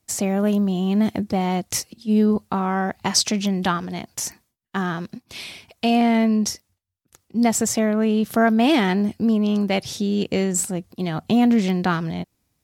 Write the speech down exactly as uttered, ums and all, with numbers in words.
necessarily mean that you are estrogen dominant. Um, and necessarily for a man, meaning that he is like, you know, androgen dominant.